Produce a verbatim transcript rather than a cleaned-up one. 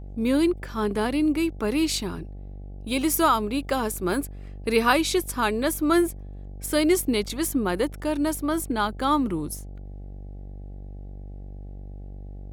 میٲنۍ خانٛدارنۍ گٔیہ پریشان ییٚلہ سۄ امریکہس منٛز رہٲیشہ ژھانٛڈنس منٛز سٲنس نیٚچوس مدد کرنس منٛز ناکام روٗز۔